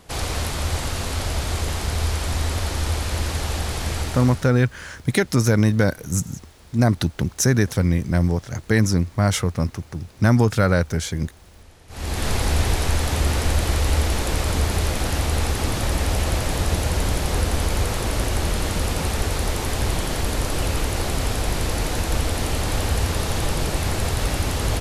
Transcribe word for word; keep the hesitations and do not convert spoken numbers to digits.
Elér. Mi kétezer-négyben nem tudtunk cé dét venni, nem volt rá pénzünk, másoltan tudtunk, nem volt rá lehetőségünk.